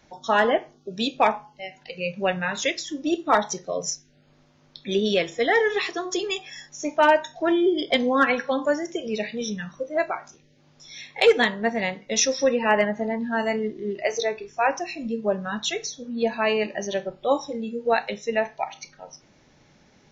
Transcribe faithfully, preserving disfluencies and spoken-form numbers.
مقالب وبي بارت اللي هو الماتريكس وبي بارتيكلز اللي هي الفيلر اللي راح تنطيني صفات كل انواع الكومبوزيت اللي راح نجي ناخذها بعدين. ايضا مثلا شوفوا لي هذا مثلا هذا الازرق الفاتح اللي هو الماتريكس، وهي هاي الازرق الطوخ اللي هو الفيلر بارتيكلز.